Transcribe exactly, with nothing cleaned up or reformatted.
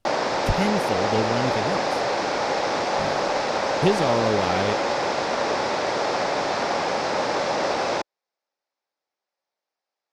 tenfold over anything else. His R O I